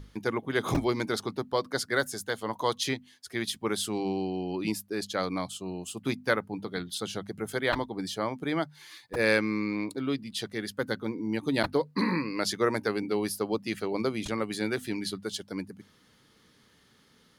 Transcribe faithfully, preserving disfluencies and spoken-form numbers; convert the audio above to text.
interloquire con voi mentre ascolto il podcast. Grazie Stefano Cocci, scrivici pure su, Insta, cioè, no, su, su Twitter, appunto, che è il social che preferiamo, come dicevamo prima. Ehm, lui dice che rispetto al con- mio cognato, ma sicuramente avendo visto What If e WandaVision, la visione del film risulta certamente più